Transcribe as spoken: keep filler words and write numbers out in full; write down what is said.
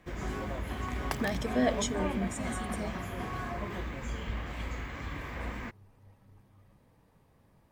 Like a virtue of necessity.